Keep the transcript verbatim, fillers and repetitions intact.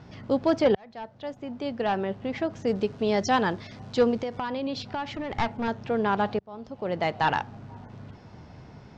উপজেলার যাত্রা সিদ্দিক গ্রামের কৃষক সিদ্দিক মিয়া জানান, জমিতে পানি নিষ্কাশনের একমাত্র নালাটি বন্ধ করে দেয় তারা।